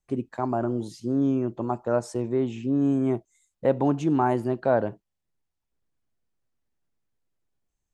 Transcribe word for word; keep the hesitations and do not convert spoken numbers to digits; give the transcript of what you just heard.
aquele camarãozinho, tomar aquela cervejinha. É bom demais, né, cara?